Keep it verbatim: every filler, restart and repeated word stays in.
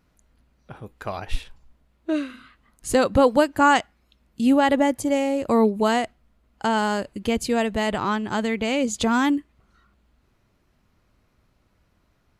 Oh, gosh. So, but what got you out of bed today, or what uh, gets you out of bed on other days, John?